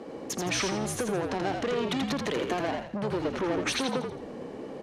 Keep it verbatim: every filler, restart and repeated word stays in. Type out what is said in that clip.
Сме shumë së votave prej dy të tretave, duke vepruar kështu